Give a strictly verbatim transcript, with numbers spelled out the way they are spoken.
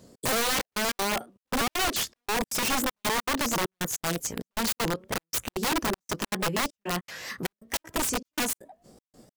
И понимать, что всю жизнь я буду заниматься этим. Знаешь, вот прям с клиентами с утра до вечера. Вот как ты сейчас